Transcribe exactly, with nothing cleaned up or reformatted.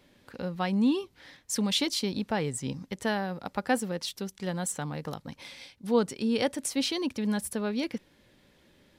к войне, сумасшедшие и поэзии. Это показывает, что для нас самое главное. Вот. И этот священник девятнадцатого века